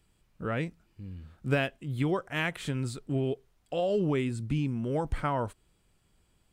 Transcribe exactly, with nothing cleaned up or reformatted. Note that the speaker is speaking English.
right? Hmm. That your actions will always be more powerful